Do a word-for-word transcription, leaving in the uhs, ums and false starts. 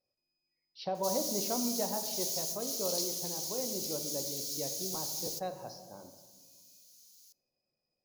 شواهد نشان می‌دهد شرکت‌های دارای تنوع نژادی و جنسیتی مؤثرتر هستند.